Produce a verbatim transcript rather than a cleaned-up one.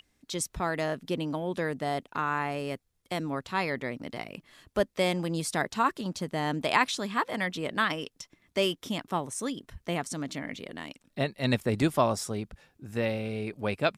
just part of getting older that I am more tired during the day. But then when you start talking to them, they actually have energy at night. They can't fall asleep. They have so much energy at night. And and if they do fall asleep, they wake up